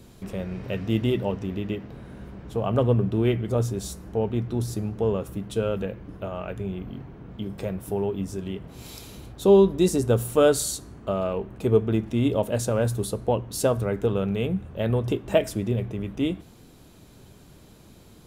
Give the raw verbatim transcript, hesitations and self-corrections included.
You can edit it or delete it. So I'm not going to do it because it's probably too simple a feature that uh, I think you, you can follow easily. So this is the first uh, capability of S L S to support self-directed learning, annotate text within activity.